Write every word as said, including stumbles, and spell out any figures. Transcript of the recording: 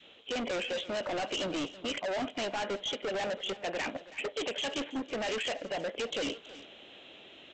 Cięte już rośliny konopie indyjskich o łącznej wadze trzy kilogramy trzysta gramów. Wszystkie te krzaki funkcjonariusze zabezpieczyli.